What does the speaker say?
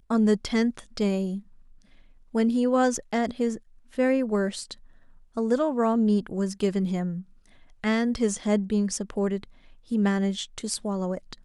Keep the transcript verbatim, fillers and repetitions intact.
On the tenth day, when he was at his very worst, a little raw meat was given him, and his head being supported, he managed to swallow it.